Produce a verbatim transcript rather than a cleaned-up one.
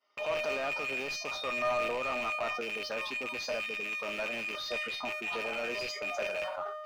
Forte alleato tedesco stornò allora una parte dell'esercito che sarebbe dovuto andare in Russia per sconfiggere la resistenza greca.